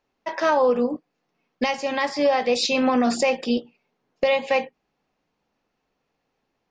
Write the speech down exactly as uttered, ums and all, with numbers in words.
Kaoru nació en la ciudad de Shimonoseki, Prefectura